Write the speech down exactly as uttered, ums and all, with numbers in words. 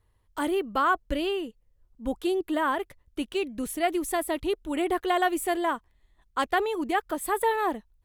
अरे बापरे! Booking clerk ticket दुसऱ्या दिवसासाठी पुढे ढकलायला विसरला. आता मी उद्या कसा जाणार?